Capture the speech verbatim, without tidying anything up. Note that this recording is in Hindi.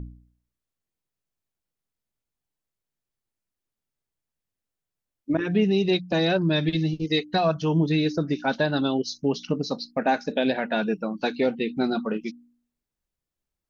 मैं भी नहीं देखता यार, मैं भी नहीं देखता, और जो मुझे ये सब दिखाता है ना, मैं उस पोस्ट को तो सबसे फटाक से पहले हटा देता हूँ ताकि और देखना ना पड़े।